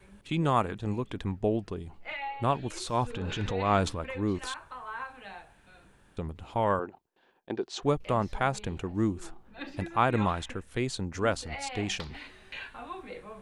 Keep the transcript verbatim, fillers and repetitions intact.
She nodded and looked at him boldly, not with soft and gentle eyes like Ruth's, and hard, and it swept on past him to Ruth, and itemized her face and dress and station.